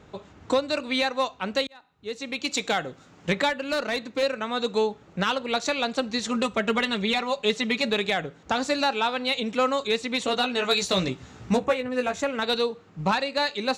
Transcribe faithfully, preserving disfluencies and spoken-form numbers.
కొందరు వీఆర్ఓ అంతయ్య ఏసీబీకి చిక్కాడు. రికార్డుల్లో రైతు పేరు నమోదుకు నాలుగు లక్షల లంచం తీసుకుంటూ పట్టుబడిన వీఆర్ఓ ఏసీబీకి దొరికాడు. తహసీల్దార్ లావణ్య ఇంట్లోనూ ఏసీబీ సోదాలు నిర్వహిస్తోంది. ముప్పై ఎనిమిది లక్షల నగదు, భారీగా ఇళ్ల